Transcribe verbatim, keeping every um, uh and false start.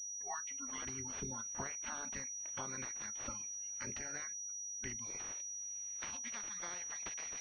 forward to providing you with some more great content on the next episode. Until then, be blessed. I hope you got some value from today's